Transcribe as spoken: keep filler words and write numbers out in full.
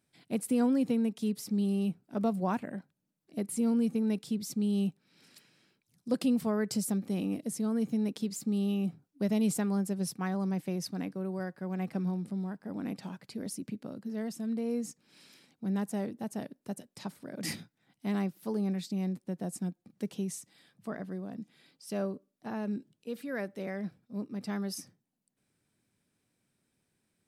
It's the only thing that keeps me above water. It's the only thing that keeps me looking forward to something. It's the only thing that keeps me with any semblance of a smile on my face when I go to work or when I come home from work or when I talk to or see people. Because there are some days when that's a that's a that's a tough road, and I fully understand that that's not the case for everyone. So um, if you're out there, oh, my timer's